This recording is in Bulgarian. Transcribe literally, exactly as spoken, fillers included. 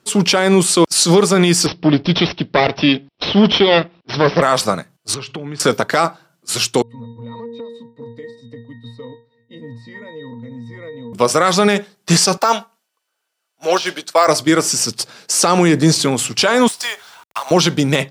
случайно са свързани с политически партии, в случая с Възраждане. Защо мисля така? Защото на голяма част от протестите, които са инициирани и организирани от Възраждане, те са там. Може би това, разбира се, са само единствено случайности, а може би не.